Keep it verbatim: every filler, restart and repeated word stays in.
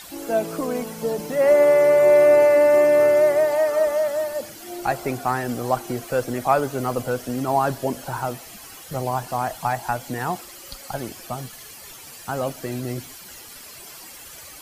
the quick, the dead. I think I am the luckiest person. If I was another person, you know, I'd want to have the life I, I have now. I think it's fun. I love being me.